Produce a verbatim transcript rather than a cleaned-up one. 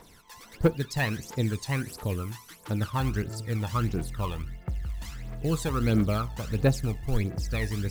Put the tenths in the tenths column and the hundredths in the hundredths column. Also remember that the decimal point stays in the